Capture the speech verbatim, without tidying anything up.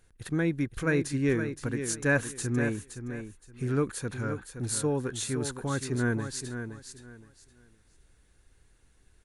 It may be play to you, but it's death to me. He looked at her and saw that she was quite in earnest.